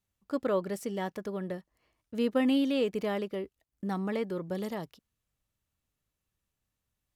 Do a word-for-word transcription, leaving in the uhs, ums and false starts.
ക്ക് പ്രോഗ്രസ് ഇല്ലാത്തതുകൊണ്ട് വിപണിയിലെ എതിരാളികൾ നമ്മളെ ദുർബലരാക്കി.